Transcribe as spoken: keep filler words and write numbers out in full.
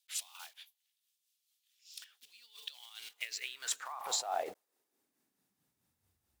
five. We looked on as Amos prophesied